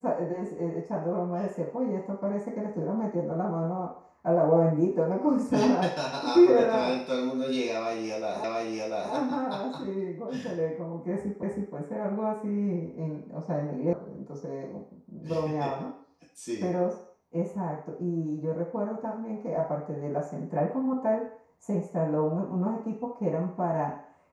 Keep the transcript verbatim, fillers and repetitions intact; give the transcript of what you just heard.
sa- de- echando broma, decía, oye, esto parece que le estuvieron metiendo la mano al agua bendita, una cosa Ah, así, porque todo el, ¿verdad? todo el mundo llegaba allí a la, allí a la... Ajá, sí, cónchale, como que si, fue- si fuese algo así, en, o sea, en la iglesia, entonces bromeaba, ¿no? Sí, Pero, exacto, y yo recuerdo también que aparte de la central como tal, se instaló un- unos equipos que eran para